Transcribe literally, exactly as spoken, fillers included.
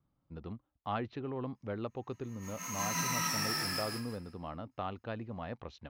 എന്നതും ആഴ്ചകളോളം വെള്ളപ്പൊക്കത്തിൽ നിന്ന് നാശനഷ്ടങ്ങൾ ഉണ്ടാകുന്നുവെന്നതുമാണ് താൽക്കാലികമായ പ്രശ്നം.